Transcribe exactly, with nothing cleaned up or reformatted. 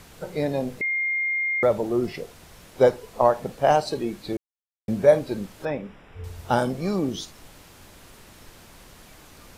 in an revolution, that our capacity to invent and think and use